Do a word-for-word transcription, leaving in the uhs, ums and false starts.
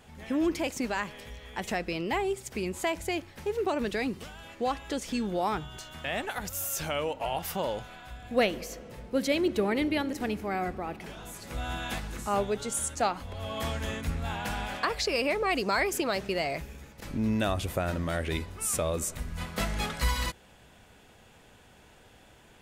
He won't text me back. I've tried being nice, being sexy, even bought him a drink. What does he want? Men are so awful. Wait, will Jamie Dornan be on the twenty-four hour broadcast? Oh, would you stop? Actually, I hear Marty Morrissey might be there. Not a fan of Marty. Soz.